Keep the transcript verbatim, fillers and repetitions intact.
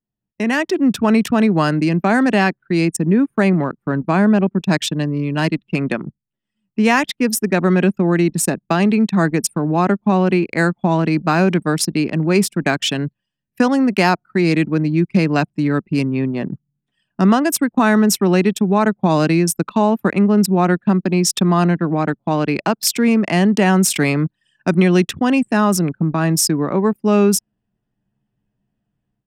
Enacted in twenty twenty-one, the Environment Act creates a new framework for environmental protection in the United Kingdom. The Act gives the government authority to set binding targets for water quality, air quality, biodiversity, and waste reduction, filling the gap created when the U K left the European Union. Among its requirements related to water quality is the call for England's water companies to monitor water quality upstream and downstream of nearly twenty thousand combined sewer overflows,